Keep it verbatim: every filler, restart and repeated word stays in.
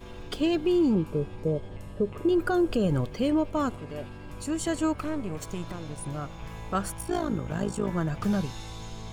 警備員といって特任関係のテーマパークで駐車場管理をしていたんですが、バスツアーの来場がなくなり、